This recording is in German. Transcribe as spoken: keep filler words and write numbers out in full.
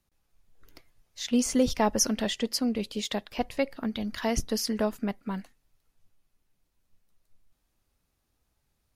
Schließlich gab es Unterstützung durch die Stadt Kettwig und den Kreis Düsseldorf-Mettmann.